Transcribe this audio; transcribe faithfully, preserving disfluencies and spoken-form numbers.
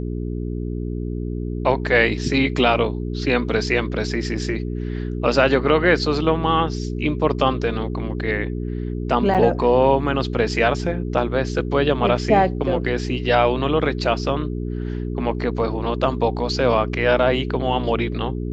Ok, sí, claro, siempre, siempre, sí, sí, sí. O sea, yo creo que eso es lo más importante, ¿no? Como que Claro, tampoco menospreciarse, tal vez se puede llamar así, como exacto. que si ya uno lo rechazan, como que pues uno tampoco se va a quedar ahí como a morir, ¿no?